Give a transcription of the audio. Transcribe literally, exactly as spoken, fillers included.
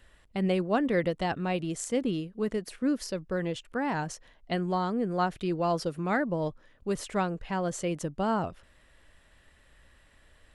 And they wondered at that mighty city, with its roofs of burnished brass, and long and lofty walls of marble, with strong palisades above.